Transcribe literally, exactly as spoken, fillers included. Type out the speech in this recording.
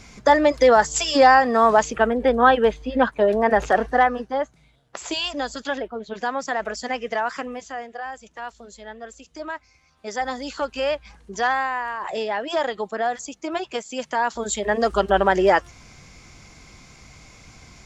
totalmente vacía, no, básicamente no hay vecinos que vengan a hacer trámites. Sí, nosotros le consultamos a la persona que trabaja en mesa de entrada si estaba funcionando el sistema. Ella nos dijo que ya eh, había recuperado el sistema y que sí estaba funcionando con normalidad.